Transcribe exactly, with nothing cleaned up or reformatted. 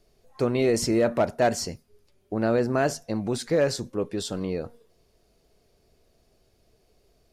Tony decide apartarse, una vez más en búsqueda de su propio sonido.